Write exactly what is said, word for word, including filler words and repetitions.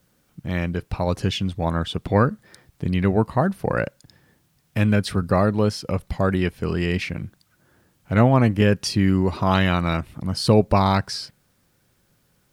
And if politicians want our support, they need to work hard for it. And that's regardless of party affiliation. I don't want to get too high on a on a soapbox